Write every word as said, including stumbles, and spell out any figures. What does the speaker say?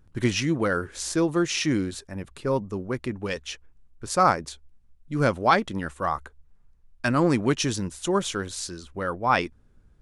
because you wear silver shoes and have killed the wicked witch. Besides, you have white in your frock, and only witches and sorceresses wear white.